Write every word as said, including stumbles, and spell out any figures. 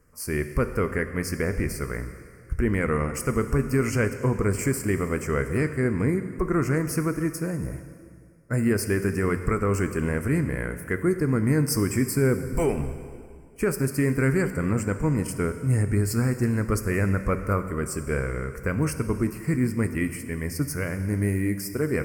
под то, как мы себя описываем. К примеру, чтобы поддержать образ счастливого человека, мы погружаемся в отрицание. А если это делать продолжительное время, в какой-то момент случится бум! В частности, интровертам нужно помнить, что не обязательно постоянно подталкивать себя к тому, чтобы быть харизматичными, социальными и экстравертами.